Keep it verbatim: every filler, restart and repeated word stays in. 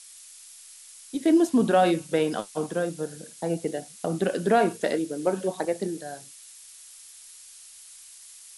في فيلم اسمه درايف باين او درايفر حاجه كده، او در- درايف تقريبا برضو حاجات ال...